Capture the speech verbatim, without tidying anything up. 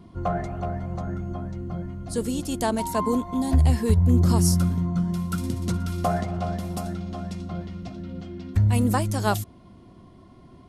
sowie die damit verbundenen erhöhten Kosten. Ein weiterer